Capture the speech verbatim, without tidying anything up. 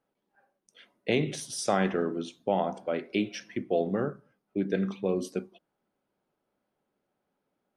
Ames Cider was bought by H. P. Bulmer, who then closed the plant.